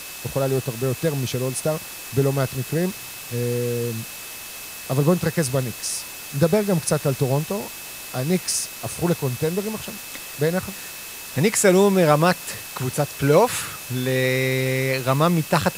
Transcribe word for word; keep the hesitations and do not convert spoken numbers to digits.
יכולה להיות הרבה יותר משל אולסטאר, בלא מעט מקרים. אבל בואו נתרכז בניקס. נדבר גם קצת על טורונטו. הניקס הפכו לקונטנדרים עכשיו, בעיניך? הניקס עלו מרמת קבוצת פלייאוף לרמה מתחת